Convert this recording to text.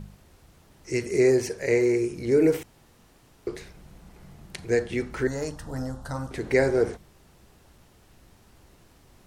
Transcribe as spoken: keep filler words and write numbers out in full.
It is a unified that you create when you come together.